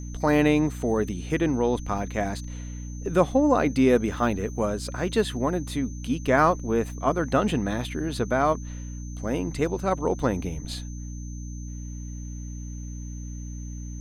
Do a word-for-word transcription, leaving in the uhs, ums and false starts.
planning for the Hidden Roles podcast, the whole idea behind it was I just wanted to geek out with other dungeon masters about playing tabletop role-playing games.